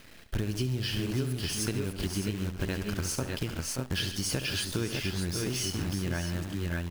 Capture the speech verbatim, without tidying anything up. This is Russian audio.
Проведение жеребьевки с целью определения порядка рассадки на шестьдесят шестой очередной сессии Генерального